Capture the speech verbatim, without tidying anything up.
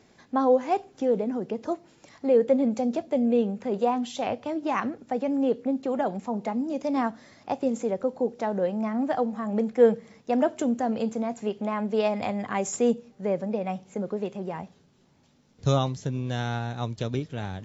Mà hầu hết chưa đến hồi kết thúc. Liệu tình hình tranh chấp tên miền thời gian sẽ kéo giảm và doanh nghiệp nên chủ động phòng tránh như thế nào? ép pê en xê đã có cuộc trao đổi ngắn với ông Hoàng Minh Cường, Giám đốc Trung tâm Internet Việt Nam vê en en i xê về vấn đề này. Xin mời quý vị theo dõi. Thưa ông, xin uh, ông cho biết là